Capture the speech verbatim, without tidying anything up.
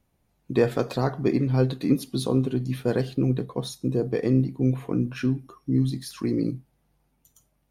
Der Vertrag beinhaltete insbesondere die Verrechnung der Kosten der Beendigung von Juke Music Streaming.